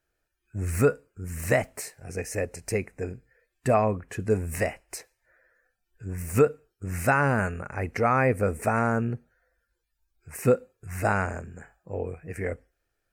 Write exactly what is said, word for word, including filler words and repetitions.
V, vet, as I said, to take the dog to the vet. V, van, I drive a van. V, van. Or if you're